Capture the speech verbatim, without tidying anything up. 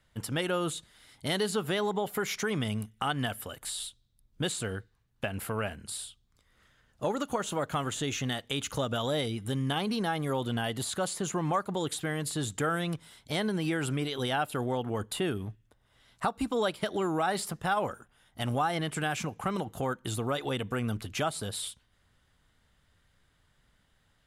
and Tomatoes, and is available for streaming on Netflix. Mister Ben Ferencz. Over the course of our conversation at H Club L A, the ninety-nine-year-old and I discussed his remarkable experiences during and in the years immediately after World War Two, how people like Hitler rise to power, and why an international criminal court is the right way to bring them to justice,